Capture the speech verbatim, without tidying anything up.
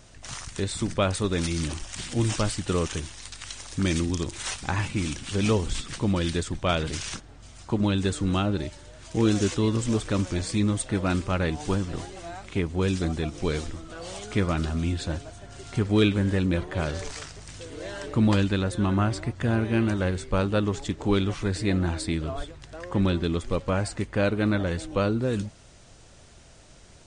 Es su paso de niño, un pasitrote, menudo, ágil, veloz, como el de su padre, como el de su madre, o el de todos los campesinos que van para el pueblo, que vuelven del pueblo, que van a misa, que vuelven del mercado, como el de las mamás que cargan a la espalda los chicuelos recién nacidos, como el de los papás que cargan a la espalda el